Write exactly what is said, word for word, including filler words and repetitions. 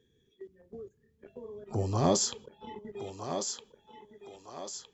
у нас у нас у нас